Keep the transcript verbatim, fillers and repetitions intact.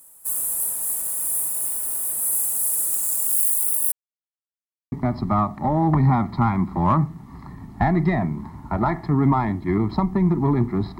That's about all we have time for. And again, I'd like to remind you of something that will interest